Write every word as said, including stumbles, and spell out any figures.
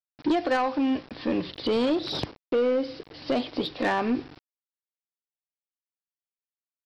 Wir brauchen fünfzig bis sechzig Gramm